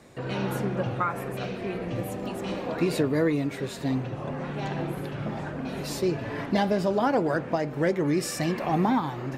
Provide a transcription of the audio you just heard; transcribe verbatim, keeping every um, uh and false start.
into the process of creating this piece before. These are very interesting. Yes. I see. Now there's a lot of work by Gregory Saint Amand.